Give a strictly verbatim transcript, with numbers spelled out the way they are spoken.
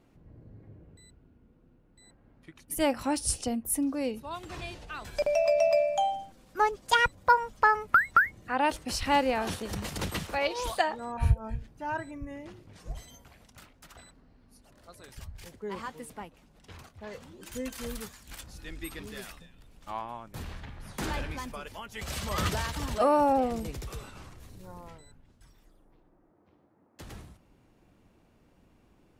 яг хойчилж амтсангүй. Монча понпон. Хараал биш хайр явуулъя. Баярлалаа. Чаар гинэ. I have the spike. Stim beacon down. Oh, no. Enemy spotted. Launching smoke. Oh.